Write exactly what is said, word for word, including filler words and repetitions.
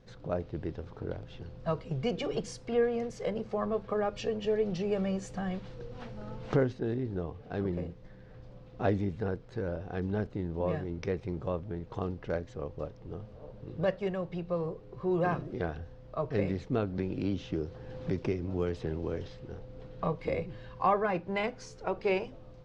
It's quite a bit of corruption. Okay. Did you experience any form of corruption during G M A's time? Personally, no. I mean, okay. I did not, uh, I'm not involved yeah. in getting government contracts or what, no. But you know people who have? Yeah. Okay. And the smuggling issue became worse and worse. No? Okay. All right. Next. Okay.